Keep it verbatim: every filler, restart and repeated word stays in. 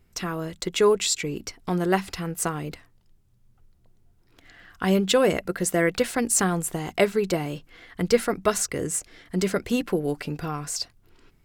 Tower to George Street on the left-hand side. I enjoy it because there are different sounds there every day and different buskers and different people walking past.